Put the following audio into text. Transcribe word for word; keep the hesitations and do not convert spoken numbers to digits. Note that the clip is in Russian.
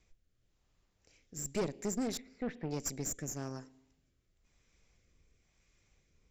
сбер ты знаешь все что я тебе сказала